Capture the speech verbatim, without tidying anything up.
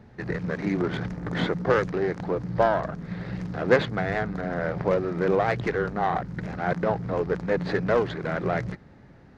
him that he was a superbly equipped bar. Now this man, uh, whether they like it or not, and I don't know that Mitzi knows it, I'd like to